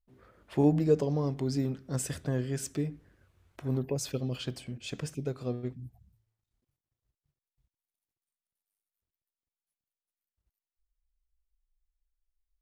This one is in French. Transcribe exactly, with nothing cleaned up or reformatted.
Faut obligatoirement imposer une- un certain respect pour ne pas se faire marcher dessus. Je sais pas si t'es d'accord avec moi.